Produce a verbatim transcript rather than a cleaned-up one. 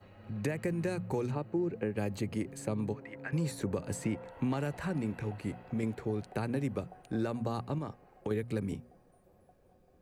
ꯗꯦꯛꯀꯥꯟꯗ ꯀꯣꯜꯍꯥꯄꯨꯔ ꯔꯥꯖ꯭ꯌꯒꯤ ꯁꯝꯚꯥꯖꯤ ꯑꯅꯤꯁꯨꯕ ꯑꯁꯤ ꯃꯔꯥꯊꯥ ꯅꯤꯡꯊꯧꯒꯤ ꯃꯤꯡꯊꯣꯜ ꯇꯥꯟꯅꯔꯤꯕ ꯂꯝꯕꯥ ꯑꯃ ꯑꯣꯏꯔꯛꯂꯝꯃꯤ꯫